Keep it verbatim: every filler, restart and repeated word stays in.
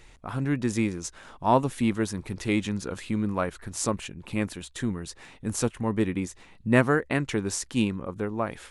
A hundred diseases, all the fevers and contagions of human life, consumption, cancers, tumors, and such morbidities, never enter the scheme of their life.